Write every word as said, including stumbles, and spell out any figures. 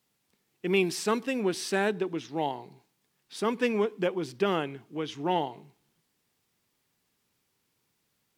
It means something was said that was wrong. Something that was done was wrong.